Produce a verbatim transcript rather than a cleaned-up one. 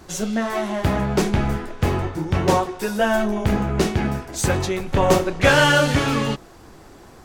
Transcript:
There's a man who walked alone, searching for the girl who